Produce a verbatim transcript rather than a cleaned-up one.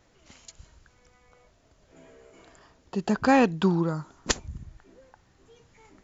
ты такая дура